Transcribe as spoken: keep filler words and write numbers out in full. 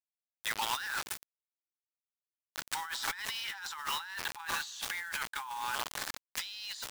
You will live. For as many as are led by the Spirit of God, these